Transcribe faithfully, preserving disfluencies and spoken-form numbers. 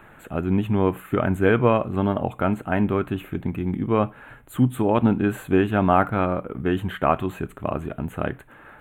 also nicht nur für einen selber, sondern auch ganz eindeutig für den Gegenüber zuzuordnen ist, welcher Marker welchen Status jetzt quasi anzeigt.